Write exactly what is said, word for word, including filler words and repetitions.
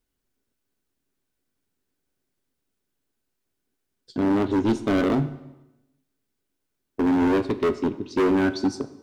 Es un narcisista, ¿verdad? Pero me parece que sí, sí es narciso.